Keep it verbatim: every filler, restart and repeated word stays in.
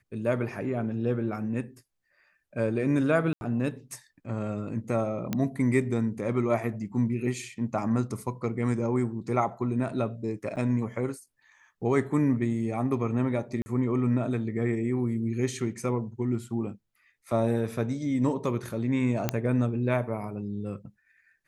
اللعب الحقيقي عن اللعب اللي على النت. آه، لأن اللعب اللي على النت آه، أنت ممكن جدا تقابل واحد يكون بيغش، أنت عمال تفكر جامد قوي وتلعب كل نقلة بتأني وحرص، وهو يكون بي عنده برنامج على التليفون يقول له النقلة اللي جاية إيه، وي- ويغش ويكسبك بكل سهولة. ف... فدي نقطة بتخليني أتجنب اللعب على